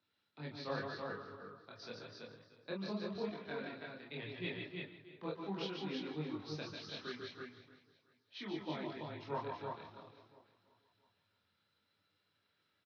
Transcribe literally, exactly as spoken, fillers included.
I'm sorry, sorry, Bert, I said, and was on the point of adding, and him, but fortunately a deliberate sense restrained me. She will find him dry enough.